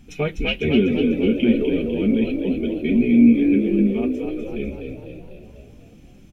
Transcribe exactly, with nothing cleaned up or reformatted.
Zweige Stängel sind rötlich oder bräunlich und mit wenigen helleren Warzen versehen.